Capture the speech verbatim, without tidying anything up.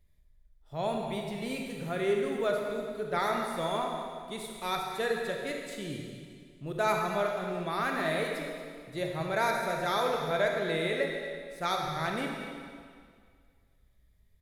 हम बिजलीक घरेलू वस्तुक दामसँ किछु आश्चर्यचकित छी, मुदा हमर अनुमान अछि जे हमरा सजाओल घरक लेल सावधानी